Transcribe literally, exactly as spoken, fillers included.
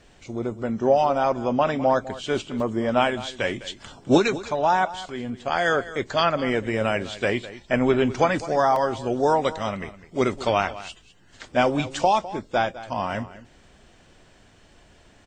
would have been drawn out of the money market system of the United States, would have collapsed the entire economy of the United States, and within twenty-four hours the world economy would have collapsed. Now, we talked at that time